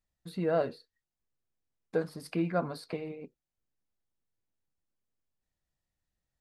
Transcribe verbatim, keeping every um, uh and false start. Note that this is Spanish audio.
ciudades. Entonces, que digamos que